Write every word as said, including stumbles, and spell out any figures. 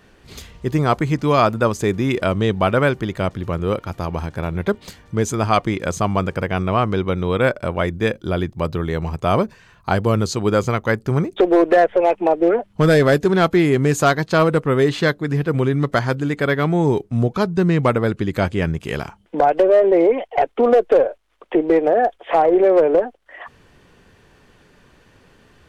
ඉතින් අපි හිතුවා අද දවසේදී මේ බඩවැල් පිළිකා පිළිබඳව කතා බහ කරන්නට. මේ සඳහා අපි සම්බන්ධ කරගන්නවා මෙල්බන් නුවර වෛද්‍ය ලලිත් බද්රුලිය මහතාව. අයබෝන සුබෝදෑසනක් වෛද්‍යතුමනි. සුබෝදෑසනක් මధుර. හොඳයි වෛද්‍යතුමනි, අපි මේ සාකච්ඡාවට ප්‍රවේශයක් විදිහට මුලින්ම පැහැදිලි කරගමු මොකක්ද මේ බඩවැල් පිළිකා කියන්නේ කියලා. බඩවැලේ ඇතුළත තිබෙන සෛලවල